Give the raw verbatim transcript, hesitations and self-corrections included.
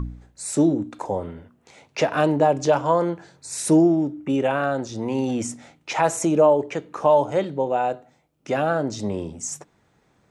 سود کن که اندر جهان سود بی رنج نیست. کسی را که کاهل بود گنج نیست.